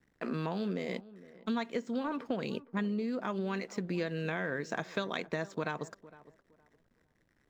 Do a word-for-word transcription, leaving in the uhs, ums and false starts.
moment. I'm like, it's one point I knew I wanted to be a nurse. I felt like that's what I was